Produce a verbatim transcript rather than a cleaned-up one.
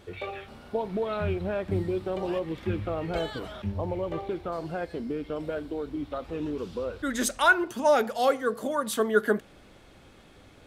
Fuck boy, I ain't hacking, bitch. I'm a level six time hacking. I'm a level six time hacking, bitch. I'm backdoor D, stop hitting me with a butt. Dude, just unplug all your cords from your computer.